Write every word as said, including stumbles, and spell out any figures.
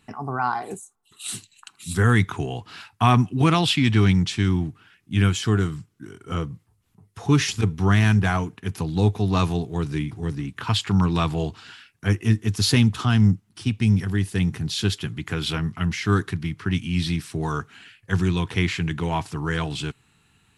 on the rise. Very cool. Um, what else are you doing to, you know, sort of uh, push the brand out at the local level or the or the customer level, uh, at the same time keeping everything consistent? Because I'm I'm sure it could be pretty easy for every location to go off the rails if